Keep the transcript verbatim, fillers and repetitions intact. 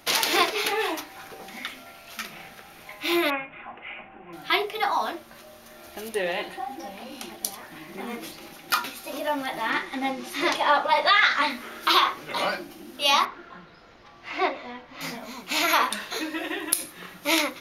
How do you put it on? Undo it. And then stick it on like that, and then stick it up like that. Right. Yeah?